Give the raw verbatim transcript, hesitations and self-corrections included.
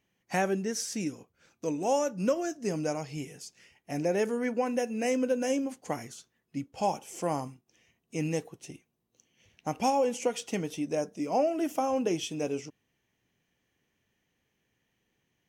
having this seal, the Lord knoweth them that are his, and let every one that nameth the name of Christ depart from iniquity. Now, Paul instructs Timothy that the only foundation that is